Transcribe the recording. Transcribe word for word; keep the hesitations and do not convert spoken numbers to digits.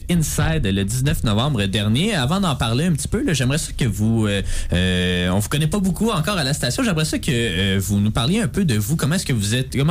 Inside le dix-neuf novembre dernier. Avant d'en parler un petit peu, là, j'aimerais ça que vous... Euh, euh, on vous connaît pas beaucoup encore à la station. J'aimerais ça que euh, vous nous parliez un peu de vous. Comment est-ce que vous êtes... Comment